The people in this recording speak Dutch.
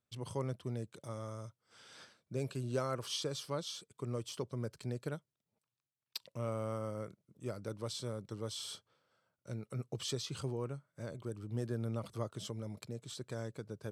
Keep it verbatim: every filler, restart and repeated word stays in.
is begonnen toen ik, uh, denk een jaar of zes was. Ik kon nooit stoppen met knikkeren. Uh, ja, dat was, uh, dat was een, een obsessie geworden. Hè. Ik werd midden in de nacht wakker om naar mijn knikkers te kijken. Dat